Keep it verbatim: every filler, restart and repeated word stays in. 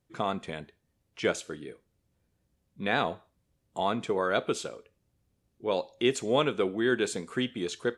content just for you. Now, on to our episode. Well, it's one of the weirdest and creepiest cryptids